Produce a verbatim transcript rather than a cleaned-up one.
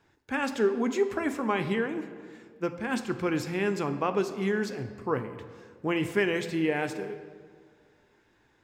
"Pastor, would you pray for my hearing?" The pastor put his hands on Bubba's ears and prayed. When he finished, he asked,